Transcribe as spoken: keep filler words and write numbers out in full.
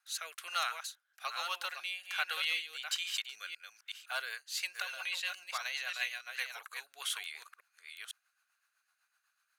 सावथुना भागवतरनि थाद'यै नैथि हिटमोन आरो चिन्तामणिजों बानायजानाय रेकर्डखौ बस'यो।